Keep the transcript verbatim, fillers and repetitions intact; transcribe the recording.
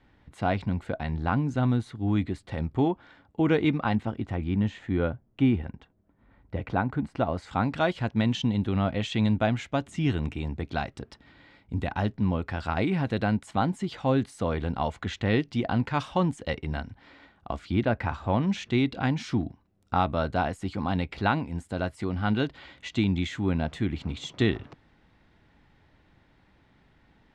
Bezeichnung für ein langsames, ruhiges Tempo oder eben einfach italienisch für gehend. Der Klangkünstler aus Frankreich hat Menschen in Donaueschingen beim Spazierengehen begleitet. In der alten Molkerei hat er dann zwanzig Holzsäulen aufgestellt, die an Cajons erinnern. Auf jeder Cajon steht ein Schuh. Aber da es sich um eine Klanginstallation handelt, stehen die Schuhe natürlich nicht still.